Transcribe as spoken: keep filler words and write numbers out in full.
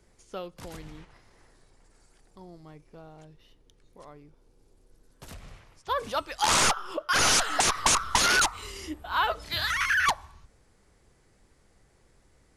So corny. Oh my gosh. Where are you? Stop jumping. Oh! Ah! I'm